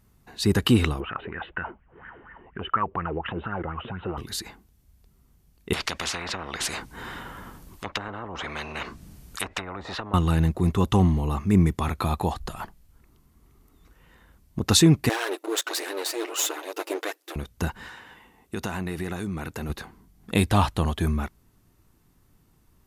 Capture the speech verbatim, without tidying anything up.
Siitä kihlausasiasta, jos kauppaneuvoksen sairaus sen sallisi. Ehkäpä se ei sallisi, mutta hän halusi mennä, ettei olisi samanlainen kuin tuo Tommola Mimmiparkaa kohtaan. Mutta synkkä ääni kuiskasi hänen sielussaan jotakin pettynyttä, jota hän ei vielä ymmärtänyt, ei tahtonut ymmärtää.